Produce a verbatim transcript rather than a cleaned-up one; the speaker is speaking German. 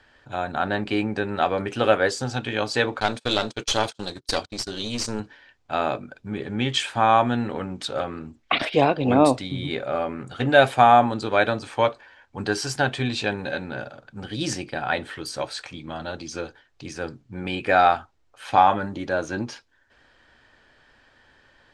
äh, in anderen Gegenden. Aber Mittlerer Westen ist natürlich auch sehr bekannt für Landwirtschaft und da gibt es ja auch diese riesen äh, Mi- Milchfarmen und, ähm, Ach ja, und genau. Mhm. die ähm, Rinderfarmen und so weiter und so fort. Und das ist natürlich ein, ein, äh, ein riesiger Einfluss aufs Klima, ne? Diese, diese Mega-Farmen, die da sind.